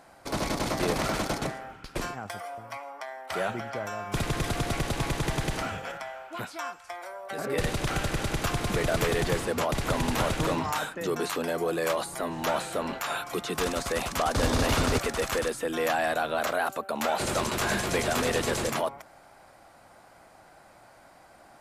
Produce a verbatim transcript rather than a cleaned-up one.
नहीं आ सकता क्या दिख जाएगा बेटा मेरे जैसे बहुत कम बहुत कम जो भी सुने बोले औसम मौसम कुछ दिनों से बादल नहीं दिखते फिर से ले आया रागा रैप का मौसम बेटा मेरे जैसे बहुत